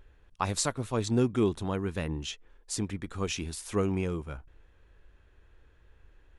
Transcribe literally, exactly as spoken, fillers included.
I have sacrificed no girl to my revenge, simply because she has thrown me over.